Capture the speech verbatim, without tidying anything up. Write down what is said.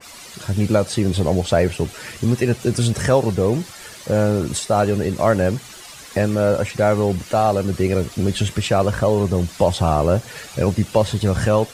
Dat ga ik niet laten zien, want er zijn allemaal cijfers op. Je moet in het, het is het Gelderdoom, uh, het stadion in Arnhem. En uh, als je daar wil betalen met dingen, dan moet je zo'n speciale Gelderdoom pas halen. En op die pas zet je dan geld.